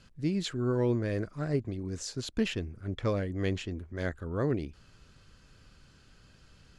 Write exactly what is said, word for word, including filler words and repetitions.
These rural men eyed me with suspicion until I mentioned macaroni.